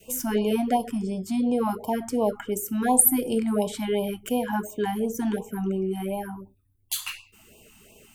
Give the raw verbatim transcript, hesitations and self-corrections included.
walienda kijijini wakati wa Krismasi ili washerehekee hafla hizo na familia yao.